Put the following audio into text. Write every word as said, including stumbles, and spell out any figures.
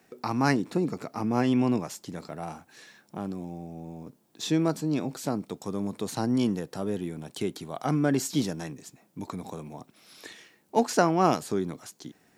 甘いとにかく甘いものが好きだから、あの週末に奥さんと子供とさんにんで食べるようなケーキはあんまり好きじゃないんですね、僕の子供は。奥さんはそういうのが好き